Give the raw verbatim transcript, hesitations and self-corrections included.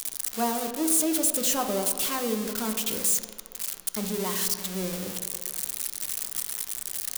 Well, it will save us the trouble of carrying the cartridges. And he laughed drearily.